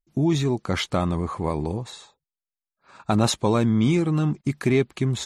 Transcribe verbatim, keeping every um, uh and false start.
узел каштановых волос. Она спала мирным и крепким